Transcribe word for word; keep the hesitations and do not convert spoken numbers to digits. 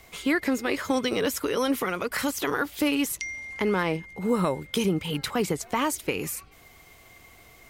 Here comes my holding in a squeal in front of a customer face. And my, whoa, getting paid twice as fast face.